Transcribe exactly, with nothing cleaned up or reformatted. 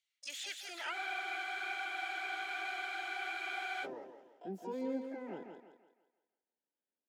Your ship's in off. And so you're fine.